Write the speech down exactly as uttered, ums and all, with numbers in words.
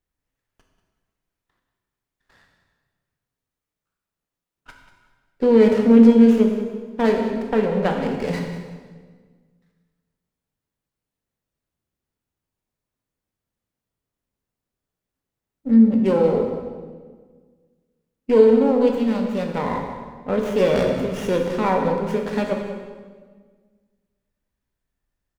对，他们真的是太太勇敢了一点。嗯，有有鹿会经常见到，而且就是它我们不是开着